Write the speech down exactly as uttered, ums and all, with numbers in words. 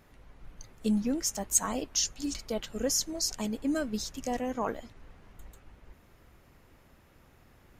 In jüngster Zeit spielt der Tourismus eine immer wichtigere Rolle.